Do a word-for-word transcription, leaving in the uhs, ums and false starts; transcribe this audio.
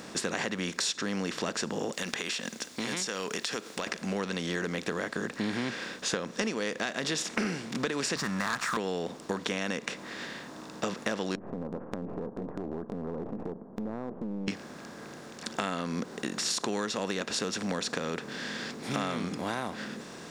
is that I had to be extremely flexible and patient. Mm-hmm. And so it took like more than a year to make the record. Mm-hmm. So anyway, I, I just, but it was such a natural, organic of evolution of a friendship into a working relationship. Now he um, it scores all the episodes of Morse Code. Um, mm, wow.